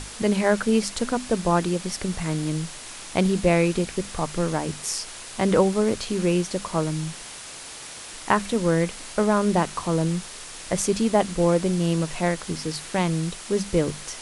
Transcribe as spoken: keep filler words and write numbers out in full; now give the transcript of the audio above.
Then Heracles took up the body of his companion, and he buried it with proper rites, and over it he raised a column. Afterward, around that column, a city that bore the name of Heracles' friend was built.